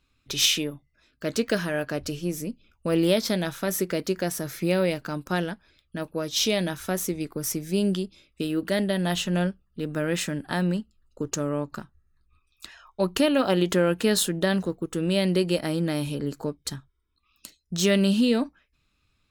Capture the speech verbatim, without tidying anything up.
tishio. Katika harakati hizi, waliacha nafasi katika safu yao ya Kampala na kuachia nafasi vikosi vingi vya Uganda National Liberation Army kutoroka. Okello alitorokea Sudan kwa kutumia ndege aina ya helikopta. Jioni hiyo,